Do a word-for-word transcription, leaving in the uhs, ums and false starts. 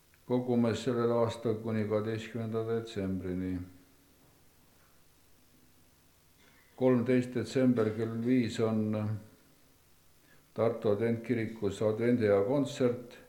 kogumes sellel aastal kuni kaheteistkümnenda detsembrini. kolmteist detsember kell viis on Tartu Adventkirikus advendiaja kontsert